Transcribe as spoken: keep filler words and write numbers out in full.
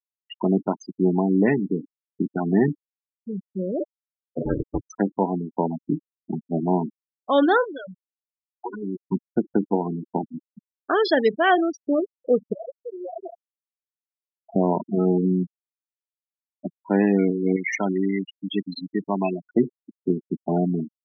Je connais particulièrement l'Inde, qui est en Inde. Ok. Euh, très fort en informatique. Donc vraiment. En Inde? Ils sont très très forts en informatique. Ah, j'avais pas un autre point. Ok. Alors, euh, après, euh, je suis allé, j'ai visité pas mal l'Afrique, parce que c'est quand même